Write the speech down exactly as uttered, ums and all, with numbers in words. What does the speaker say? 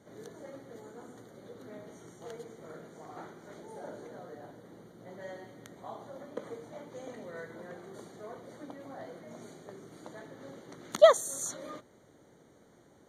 And then ultimately, it's that game where, you know, you start to your legs. Yes.